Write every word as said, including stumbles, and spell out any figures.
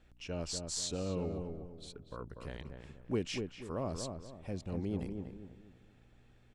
Just so, said Barbicane, which, for us, has no meaning.